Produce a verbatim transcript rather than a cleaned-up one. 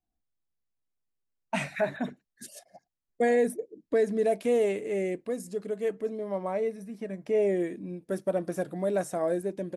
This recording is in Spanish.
Pues, pues mira que, eh, pues yo creo que pues mi mamá y ellos dijeron que, mm, pues para empezar como el asado desde temprano